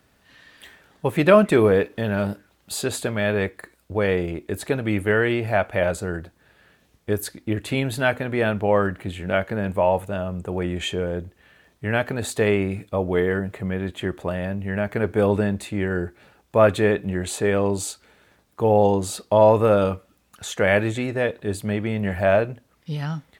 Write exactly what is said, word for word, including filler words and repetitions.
Well, if you don't do it in a systematic way, it's going to be very haphazard. It's your team's not going to be on board because you're not going to involve them the way you should. You're not going to stay aware and committed to your plan. You're not going to build into your budget and your sales goals all the strategy that is maybe in your head. Yeah.